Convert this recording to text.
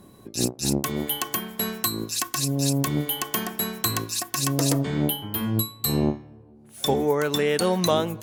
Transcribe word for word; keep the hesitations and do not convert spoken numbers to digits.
Four little monkeys